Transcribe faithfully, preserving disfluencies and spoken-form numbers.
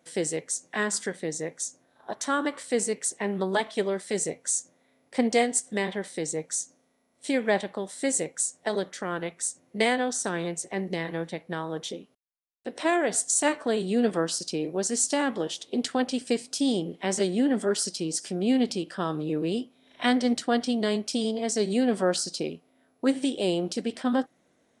physics, astrophysics, atomic physics and molecular physics, condensed matter physics, theoretical physics, electronics, nanoscience and nanotechnology. The Paris-Saclay University was established in twenty fifteen as a universities community commune and in twenty nineteen as a university, with the aim to become a